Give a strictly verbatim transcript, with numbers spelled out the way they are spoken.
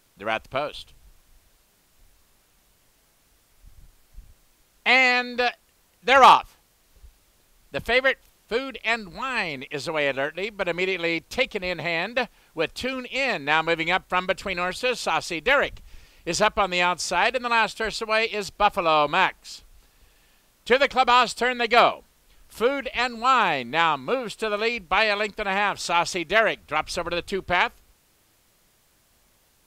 They're at the post. And uh, they're off. The favorite Food and Wine is away alertly, but immediately taken in hand with Tune In. Now moving up from between horses, Saucy Derrick is up on the outside, and the last horse away is Buffalo Max. To the clubhouse turn they go. Food and Wine now moves to the lead by a length and a half. Saucy Derrick drops over to the two path.